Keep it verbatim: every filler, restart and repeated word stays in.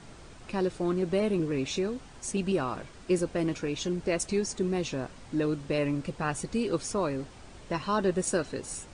California Bearing Ratio, C B R, is a penetration test used to measure load-bearing capacity of soil. The harder the surface,